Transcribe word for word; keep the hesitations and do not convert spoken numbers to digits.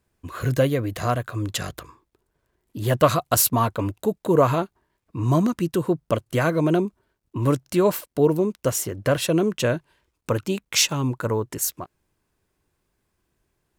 हृदयविदारकं जातम्, यतः अस्माकं कुक्कुरः मम पितुः प्रत्यागमनं, मृत्योः पूर्वं तस्य दर्शनं च प्रतीक्षां करोति स्म।